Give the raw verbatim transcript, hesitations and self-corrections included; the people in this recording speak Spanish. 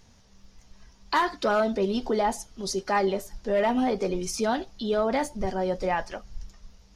Ha actuado en películas, musicales, programas de televisión y obras de radioteatro.